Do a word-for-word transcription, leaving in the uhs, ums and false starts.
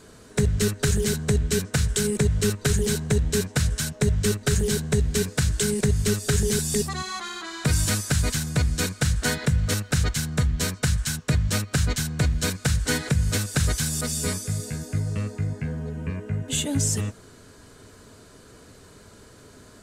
Je sais